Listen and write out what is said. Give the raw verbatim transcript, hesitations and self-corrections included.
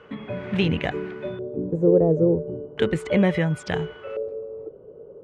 Weniger. So oder so. Du bist immer für uns da.